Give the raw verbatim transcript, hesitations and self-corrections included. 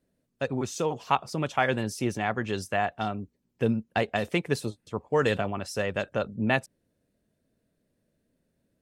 it was so hot, so much higher than his season averages that um, the I, I think this was reported. I want to say that the Mets